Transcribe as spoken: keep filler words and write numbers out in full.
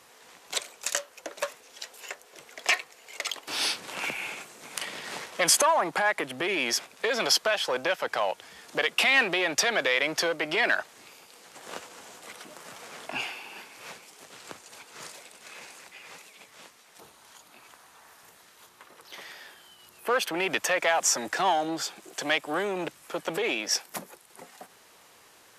Installing package bees isn't especially difficult, but it can be intimidating to a beginner. First, we need to take out some combs to make room to put the bees.